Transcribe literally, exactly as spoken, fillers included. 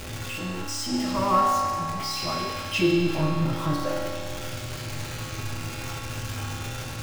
She sweetheart and his wife cheating on her husband.